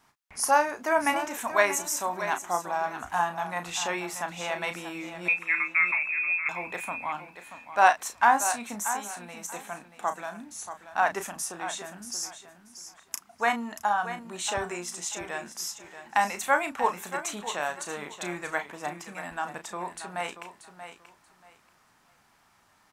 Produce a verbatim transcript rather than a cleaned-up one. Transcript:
So there are many so different ways many of solving that problem, solving and I'm going to show you some here. Maybe you use a whole different one. But as but you can see from these different problems, uh, different solutions, when um, we show these to students, and it's very important for the teacher to do the representing in a number talk to make